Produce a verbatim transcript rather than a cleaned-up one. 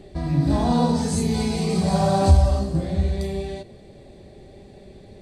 And all to see how